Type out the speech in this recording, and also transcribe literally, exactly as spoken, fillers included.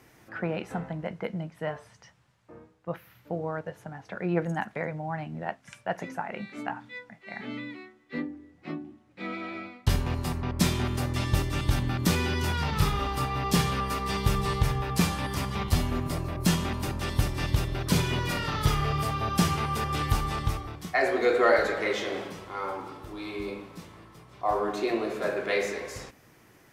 create something that didn't exist before the semester, or even that very morning. That's, that's exciting stuff right there. As we go through our education, um, we are routinely fed the basics.